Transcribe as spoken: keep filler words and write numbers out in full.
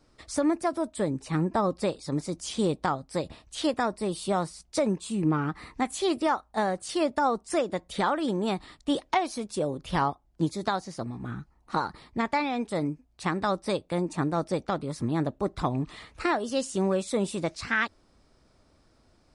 什么叫做准强盗罪？什么是窃盗罪？窃盗罪需要证据吗？那窃盗呃窃盗罪的条里面第二十九条，你知道是什么吗？好，那当然准强盗罪跟强盗罪到底有什么样的不同？它有一些行为顺序的差异。